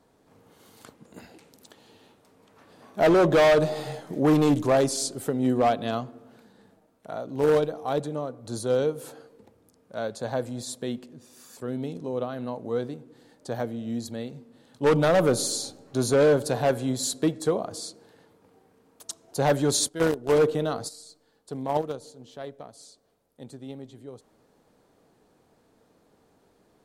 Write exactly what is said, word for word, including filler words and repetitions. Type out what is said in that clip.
Our Lord God, we need grace from you right now. Uh, Lord, I do not deserve uh, to have you speak through me. Lord, I am not worthy to have you use me. Lord, none of us deserve to have you speak to us, to have your Spirit work in us, to mold us and shape us into the image of your